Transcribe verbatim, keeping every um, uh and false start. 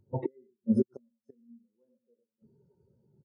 Ok, entonces, bueno, pero